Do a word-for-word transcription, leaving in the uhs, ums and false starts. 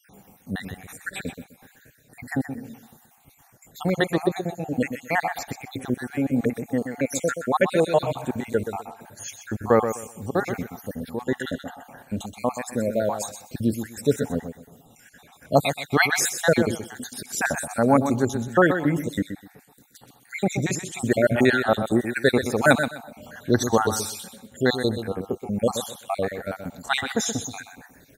Some people think why do you want to be the growth version of things? Well, they do that. And to talk to them about to do things differently. That's great study of success. I want to just very briefly introduce you to the idea of the Faith Dilemma, which was created most by Clayton Christensen.